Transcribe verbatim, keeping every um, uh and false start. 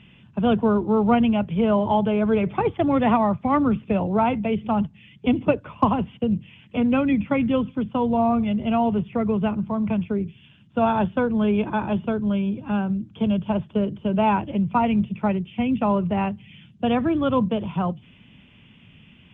I feel like we're we're running uphill all day, every day, probably similar to how our farmers feel, right? Based on input costs and, and no new trade deals for so long and, and all the struggles out in farm country. So I certainly I certainly um, can attest to, to that and fighting to try to change all of that. But every little bit helps.